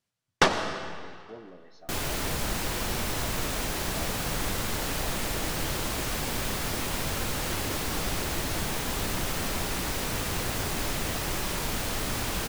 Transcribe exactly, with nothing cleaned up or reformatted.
Pueblo de Sao.